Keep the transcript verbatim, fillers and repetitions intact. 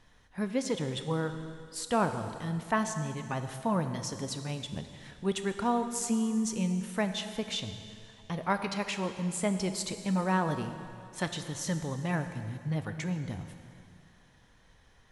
Her visitors were startled and fascinated by the foreignness of this arrangement, which recalled scenes in French fiction, and architectural incentives to immorality, such as the simple American had never dreamed of.